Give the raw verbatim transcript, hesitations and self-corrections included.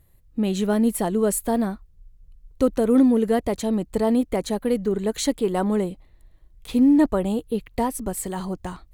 मेजवानी चालू असताना तो तरुण मुलगा त्याच्या मित्रांनी त्याच्याकडे दुर्लक्ष केल्यामुळे खिन्नपणे एकटाच बसला होता.